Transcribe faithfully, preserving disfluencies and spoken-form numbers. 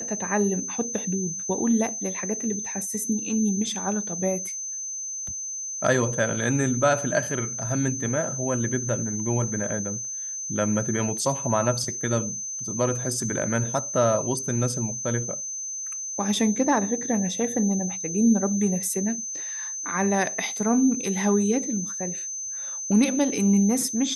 أتعلم أحط حدود وأقول لأ للحاجات اللي بتحسسني إني مش على طبيعتي. ايوه فعلا، لان ال- بقى في الاخر اهم انتماء هو اللي بيبدأ من جوه البني ادم. لما تبقى متصالحة مع نفسك كده بتقدري تحس بالامان حتى وسط الناس المختلفة. وعشان كده على فكرة أنا شايفة إننا محتاجين نربي نفسنا على احترام الهويات المختلفة، ونقبل إن الناس مش